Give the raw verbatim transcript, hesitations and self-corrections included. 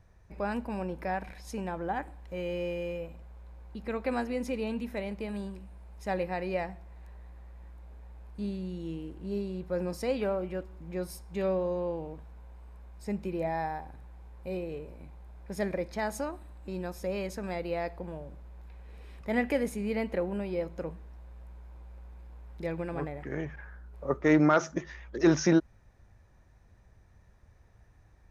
puedan comunicar sin hablar, eh, y creo que más bien sería indiferente a mí, se alejaría. Y, y pues no sé, yo yo yo, yo sentiría eh, pues el rechazo, y no sé, eso me haría como tener que decidir entre uno y otro, de alguna manera. Ok, okay, más el silencio